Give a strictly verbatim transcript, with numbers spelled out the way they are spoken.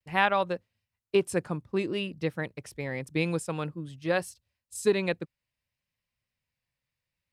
had all the, it's a completely different experience being with someone who's just sitting at the